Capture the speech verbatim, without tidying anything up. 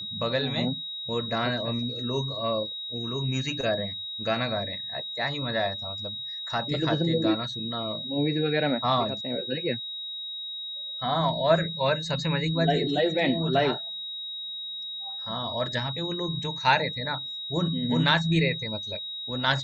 बगल में हम्म, वो डांस, अच्छा। लोग अ, वो लोग म्यूजिक गा रहे हैं, गाना गा रहे हैं यार, क्या ही मजा आया था मतलब, खाते मतलब जैसे खाते मूवी गाना सुनना। मूवीज वगैरह में हाँ दिखाते हैं वैसा है क्या? हाँ, और और सबसे मजे की बात ये लाइव थी लाइव कि बैंड वो लाइव। जहाँ, हाँ, और जहाँ पे वो लोग जो खा रहे थे ना, वो वो हम्म। नाच भी रहे थे मतलब, वो नाच